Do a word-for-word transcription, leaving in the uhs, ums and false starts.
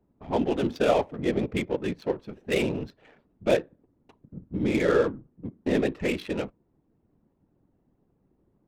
humbled himself for giving people these sorts of things, but mere imitation of